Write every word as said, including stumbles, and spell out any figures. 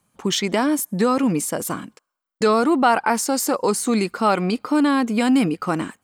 پوشیده است دارو می سازند. دارو بر اساس اصولی کار می کند یا نمی کند.